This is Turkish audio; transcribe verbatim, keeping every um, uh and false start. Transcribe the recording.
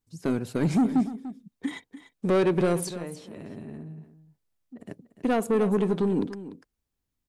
Biz de öyle söyleyeyim. Böyle biraz şey, e, biraz böyle Hollywood'un